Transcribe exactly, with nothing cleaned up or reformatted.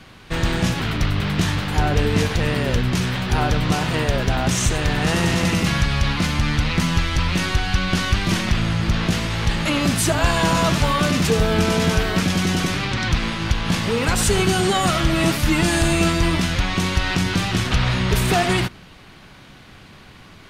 Out of your head, out of my head I sang. And I wonder, when I sing along with you, if everything